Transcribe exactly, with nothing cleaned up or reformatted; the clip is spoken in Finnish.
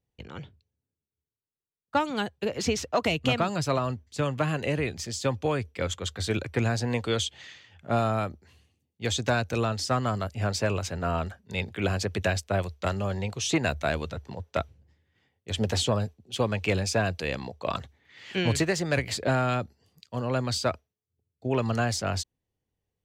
on. Kanga, siis okei. Okay, kem... no Kangasala on, se on vähän eri, siis se on poikkeus, koska sillä, kyllähän se niin kuin jos, äh, jos sitä ajatellaan sanana ihan sellaisenaan, niin kyllähän se pitäisi taivuttaa noin niin kuin sinä taivutat, mutta jos me tässä suomen, suomen kielen sääntöjen mukaan. Mm. Mutta sitten esimerkiksi äh, on olemassa kuulemma näissä asioissa